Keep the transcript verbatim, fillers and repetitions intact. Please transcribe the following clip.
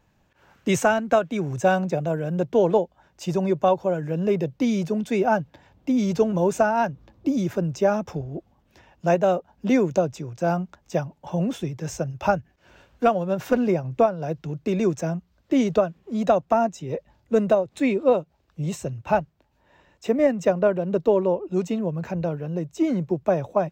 第三到第五章讲到人的堕落，其中又包括了人类的第一宗罪案、第一宗谋杀案、第一份家谱。来到六到九章讲洪水的审判。让我们分两段来读第六章。第一段一到八节论到罪恶与审判。前面讲到人的堕落，如今我们看到人类进一步败坏，